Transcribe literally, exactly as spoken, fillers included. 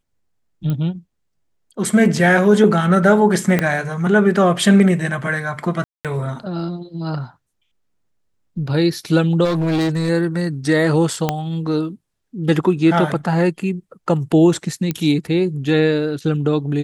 हम्म। उसमें जय हो जो गाना था वो किसने गाया था? मतलब ये तो ऑप्शन भी नहीं देना पड़ेगा, आपको पता ही होगा। अ, भाई स्लम डॉग मिलियनेयर में जय हो सॉन्ग, मेरे को ये तो हाँ। पता है कि कंपोज किसने किए थे जय स्लम डॉग